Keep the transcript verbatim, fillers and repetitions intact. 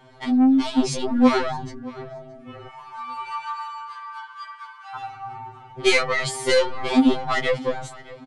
Amazing world. There were so many wonderful